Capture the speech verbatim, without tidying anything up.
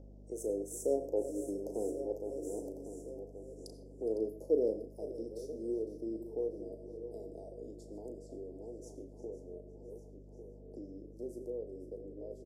is a sample U V plane opening up, where we put in at each U and V coordinate and at each minus U and minus V coordinate the visibility that we measure